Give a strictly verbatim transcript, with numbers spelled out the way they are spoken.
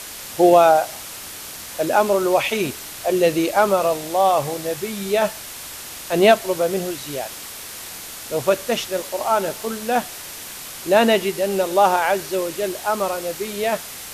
هو الأمر الوحيد الذي أمر الله نبيه أن يطلب منه الزيادة. لو فتشنا القرآن كله لا نجد أن الله عز وجل أمر نبيه